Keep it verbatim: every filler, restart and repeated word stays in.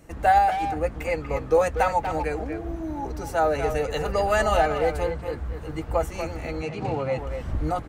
está y tú ves que los dos estamos como que, uh, tú sabes, eso, eso es lo bueno de haber hecho el, el, el disco así en, en equipo, porque no